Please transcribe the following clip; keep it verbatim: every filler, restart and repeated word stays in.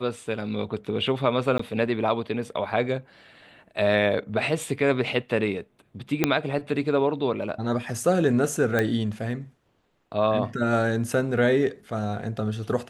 بس لما كنت بشوفها مثلا في نادي بيلعبوا تنس او حاجه، أه بحس كده بالحته ديت. بتيجي معاك الحته دي كده برضو ولا لا؟ انا بحسها للناس الرايقين، فاهم؟ انت اه. انسان رايق، فانت مش هتروح